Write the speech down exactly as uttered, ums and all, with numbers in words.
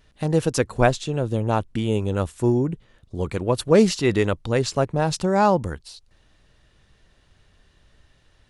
And if it's a question of there not being enough food, look at what's wasted in a place like Master Albert's.